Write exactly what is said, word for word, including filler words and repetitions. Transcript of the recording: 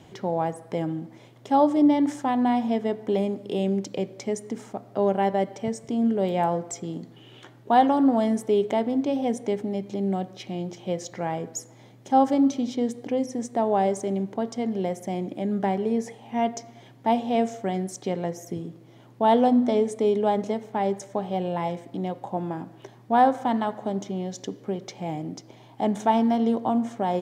towards them. Kelvin and Fana have a plan aimed at testify, or rather testing loyalty. While on Wednesday, Kabinde has definitely not changed her stripes. Kelvin teaches three sister wives an important lesson, and Bali is hurt by her friend's jealousy. While on Thursday, Lwandle fights for her life in a coma, while Fana continues to pretend. And finally, on Friday,